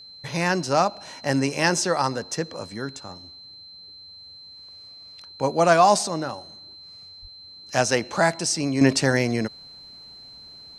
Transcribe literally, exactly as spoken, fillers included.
hands up and the answer on the tip of your tongue. But what I also know, as a practicing Unitarian Universalist,